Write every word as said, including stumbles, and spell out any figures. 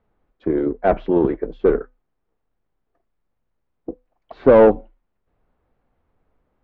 to absolutely consider. So